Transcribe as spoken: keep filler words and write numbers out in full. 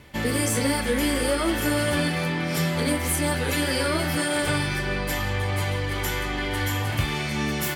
But is it ever really over? And if it's never really over,